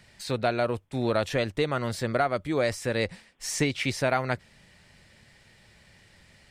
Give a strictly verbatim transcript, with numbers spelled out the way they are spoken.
dalla rottura, cioè il tema non sembrava più essere se ci sarà una